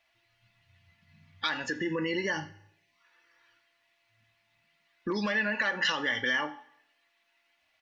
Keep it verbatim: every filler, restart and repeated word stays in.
อ่านหนังสือพิมพ์วันนี้หรือยังรู้ไหมในนั้นกลายเป็นข่าวใหญ่ไปแล้ว